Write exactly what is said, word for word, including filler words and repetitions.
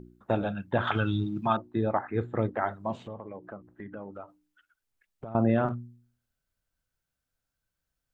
مثلا الدخل المادي راح يفرق عن مصر لو كان في دولة ثانية.